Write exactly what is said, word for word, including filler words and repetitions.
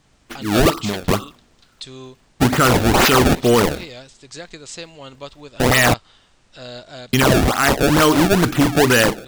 You look more. To because we're so spoiled. Yeah, it's exactly the same one, but with yeah. another. Uh, uh, you know, I know even the people that